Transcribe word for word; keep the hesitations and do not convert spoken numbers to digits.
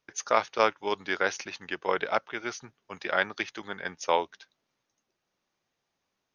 Heizkraftwerk wurden die restlichen Gebäude abgerissen und die Einrichtungen entsorgt.